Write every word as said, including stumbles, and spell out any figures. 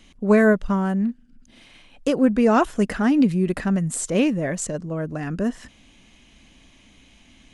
Whereupon, "It would be awfully kind of you to come and stay there," said Lord Lambeth.